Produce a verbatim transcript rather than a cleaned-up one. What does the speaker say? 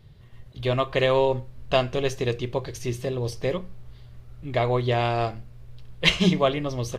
Yo no creo tanto el estereotipo que existe el bostero. Gago ya igual y nos mostró